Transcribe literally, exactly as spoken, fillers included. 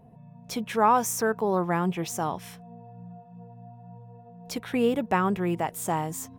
To draw a circle around yourself. To create a boundary that says,